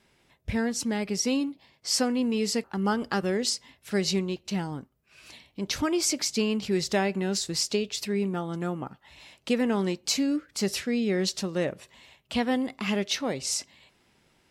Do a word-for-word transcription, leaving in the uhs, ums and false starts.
Parents Magazine, Sony Music, among others, for his unique talent. In twenty sixteen, he was diagnosed with stage three melanoma. Given only two to three years to live, Kevin had a choice.